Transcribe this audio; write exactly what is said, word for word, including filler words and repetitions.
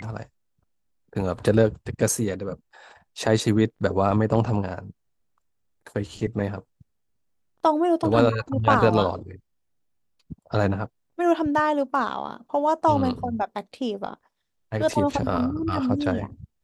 เท่าไหร่ถึงแบบจะเลิกเกษียณแบบใช้ชีวิตแบบว่าไม่ต้องทำงานเคยคิดไหมครับตองไม่รู้หรือว่าเราต้องทำได้จะทำงานหรือเปล่าอ่ะ ตลอดเลยอะไรนะครับไม่รู้ทำได้หรือเปล่าอ่ะเพราะว่าตออืงเป็นคนแบบมแอคทีฟอ่ะแอคือตองเป็นคนคทีฟใช่อ่าทำนู่นทำอ่าเข้าใจนี่อ่ะ